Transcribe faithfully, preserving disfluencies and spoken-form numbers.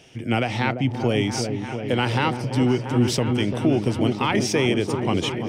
not a happy place, and I have to do it through something cool, because when I say it, it's a punishment.